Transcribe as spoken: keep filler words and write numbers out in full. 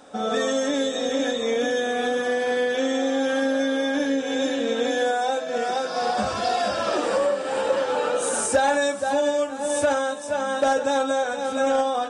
سر فرصت بدنت را